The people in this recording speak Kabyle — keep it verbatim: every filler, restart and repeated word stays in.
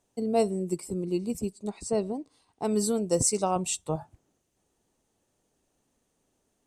Inelmaden deg temlilit yettneḥsaben amzun d asileɣ amecṭuḥ.